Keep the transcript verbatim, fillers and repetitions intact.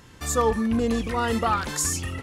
So mini blind box.